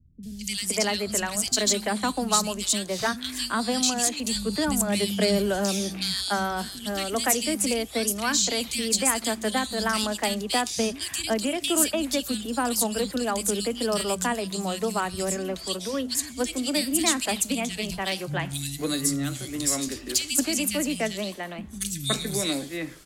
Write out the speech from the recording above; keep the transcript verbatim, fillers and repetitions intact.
de la zece la unsprezece, așa cum v-am obișnuit deja, avem și discutăm despre localitățile țării noastre și de această dată l-am ca invitat pe directorul executiv al Congresului Autorităților Locale din Moldova, Viorel Furdui. Vă spun bună dimineața și bine ați venit la Radio Play. Bună dimineața, bine v-am găsit. Cu ce dispoziție ați venit la noi? Foarte bună zi.